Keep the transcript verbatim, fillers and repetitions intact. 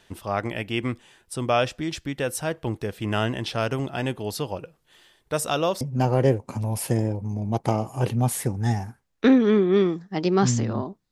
Fragen ergeben. Zum Beispiel spielt der Zeitpunkt der finalen Entscheidung eine große Rolle. Das Allauf流れる可能性もまたありますよね。うんうんうん、ありますよ。